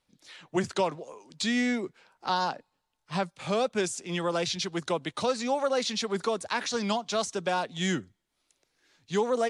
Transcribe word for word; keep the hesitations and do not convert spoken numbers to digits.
with God? Do you uh, have purpose in your relationship with God? Because your relationship with God's actually not just about you. Your relationship